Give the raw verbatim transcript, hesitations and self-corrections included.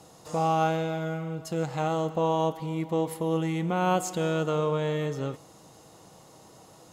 fire to help all people fully master the ways of